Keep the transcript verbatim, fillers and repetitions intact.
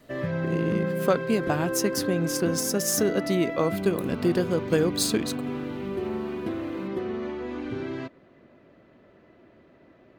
Øh, folk bliver varetægtsfængslet, så sidder de ofte under det, der hedder brevbesøgsgrundlag.